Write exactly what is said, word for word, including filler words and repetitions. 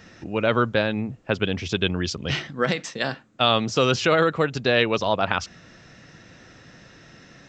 whatever Ben has been interested in recently. Right, yeah. Um, so the show I recorded today was all about Haskell.